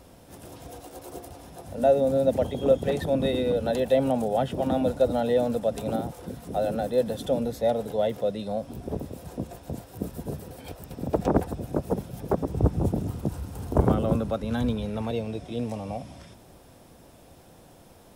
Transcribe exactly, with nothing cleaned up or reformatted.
ரெண்டாவது வந்து இந்த பர்டிகுலர் பிளேஸ் வந்து நிறைய டைம் நம்ம வாஷ் பண்ணாமல் இருக்கிறதுனாலே வந்து பார்த்திங்கன்னா அதில் நிறைய டஸ்ட்டை வந்து சேர்கிறதுக்கு வாய்ப்பு அதிகம். அதனால் வந்து பார்த்திங்கன்னா நீங்கள் இந்த மாதிரி வந்து க்ளீன் பண்ணணும்.